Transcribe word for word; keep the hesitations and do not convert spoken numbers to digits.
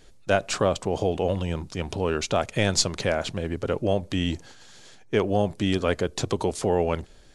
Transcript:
that trust will hold only in the employer stock and some cash maybe, but it won't be, it won't be like a typical four oh one